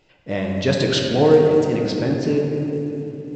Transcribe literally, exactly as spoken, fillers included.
And just explore it. It's inexpensive.